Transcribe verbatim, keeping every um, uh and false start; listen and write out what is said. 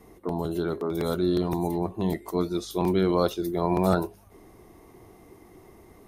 Rumugereko zihariye mu nkiko zisumbuye bashyizwe mu myanya